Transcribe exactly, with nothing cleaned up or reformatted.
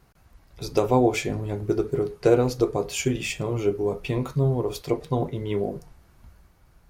"Zdawało się, jakby dopiero teraz dopatrzyli się, że była piękną, roztropną i miłą."